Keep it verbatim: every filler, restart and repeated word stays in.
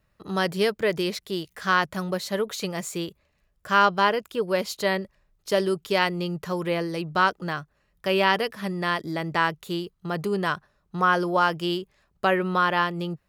ꯃꯙ꯭ꯌ ꯄ꯭ꯔꯗꯦꯁꯀꯤ ꯈꯥ ꯊꯪꯕ ꯁꯔꯨꯛꯁꯤꯡ ꯑꯁꯤ ꯈꯥ ꯚꯥꯔꯠꯀꯤ ꯋꯦꯁꯇꯔꯟ ꯆꯂꯨꯀ꯭ꯌ ꯅꯤꯡꯊꯧꯔꯦꯜ ꯂꯩꯕꯥꯛꯅ ꯀꯌꯥꯔꯛ ꯍꯟꯅ ꯂꯥꯟꯗꯥꯈꯤ, ꯃꯗꯨꯅ ꯃꯥꯜꯋꯥꯒꯤ ꯄꯔꯃꯥꯔꯥ ꯅꯤꯡ